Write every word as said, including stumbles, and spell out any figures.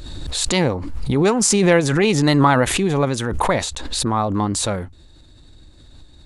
Still, you will see there is reason in my refusal of his request, smiled Monceux.